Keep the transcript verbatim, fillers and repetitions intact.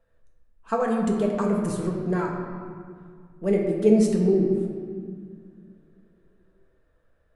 How are you to get out of this root now, when it begins to move?